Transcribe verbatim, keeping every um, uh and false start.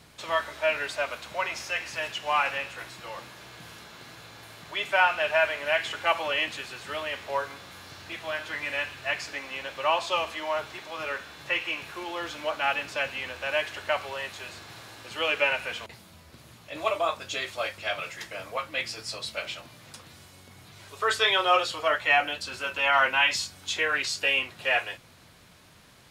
Most of our competitors have a twenty-six inch wide entrance door. We found that having an extra couple of inches is really important. People entering and exiting the unit, but also if you want people that are taking coolers and whatnot inside the unit, that extra couple of inches is really beneficial. And what about the J-Flight cabinetry, Ben? What makes it so special? The first thing you'll notice with our cabinets is that they are a nice cherry stained cabinet.